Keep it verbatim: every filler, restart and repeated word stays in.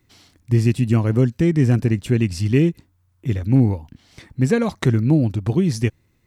Des étudiants révoltés, des intellectuels exilés et l'amour. Mais alors que le monde bruise des